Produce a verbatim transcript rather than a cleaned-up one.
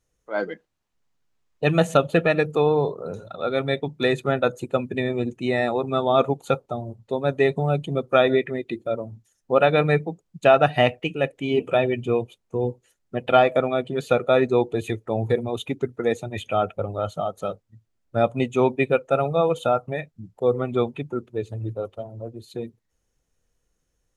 Private. यार मैं सबसे पहले तो अ, अगर मेरे को प्लेसमेंट अच्छी कंपनी में मिलती है और मैं वहां रुक सकता हूँ तो मैं देखूंगा कि मैं प्राइवेट में ही टिका रहूँ। और अगर मेरे को ज्यादा हैक्टिक लगती है प्राइवेट जॉब तो मैं ट्राई करूंगा कि मैं सरकारी जॉब पे शिफ्ट हूँ, फिर मैं उसकी प्रिपरेशन स्टार्ट करूंगा साथ साथ में। मैं अपनी जॉब भी करता रहूंगा और साथ में गवर्नमेंट जॉब की प्रिपरेशन भी करता रहूंगा जिससे